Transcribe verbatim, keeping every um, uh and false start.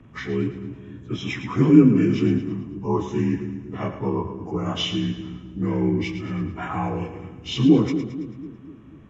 Actually, this is really amazing, earthy, pepper, grassy nose and palate, similar to